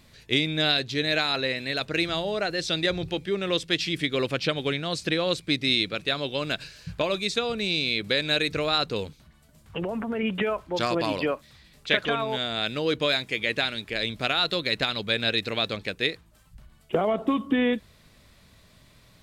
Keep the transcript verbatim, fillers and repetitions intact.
in generale nella prima ora. Adesso andiamo un po' più nello specifico, lo facciamo con i nostri ospiti. Partiamo con Paolo Chisoni, ben ritrovato. Buon pomeriggio. Buon Ciao pomeriggio. Paolo. C'è ciao, con ciao. noi poi anche Gaetano Imparato. Gaetano, ben ritrovato anche a te. Ciao a tutti.